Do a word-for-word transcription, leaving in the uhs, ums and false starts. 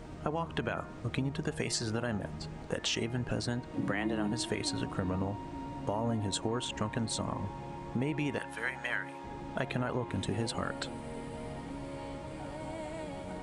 I walked about, looking into the faces that I met. That shaven peasant, branded on his face as a criminal, bawling his hoarse, drunken song. Maybe that very Mary. I cannot look into his heart.